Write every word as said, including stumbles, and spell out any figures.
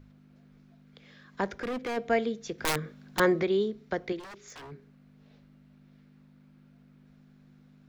Открытая политика. Андрей Потылицын.